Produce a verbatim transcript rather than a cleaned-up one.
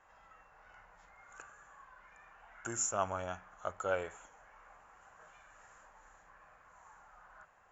ты самая акаев